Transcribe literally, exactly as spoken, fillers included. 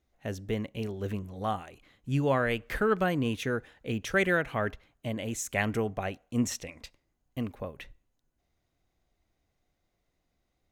has been a living lie. You are a cur by nature, a traitor at heart, and a scoundrel by instinct." End quote.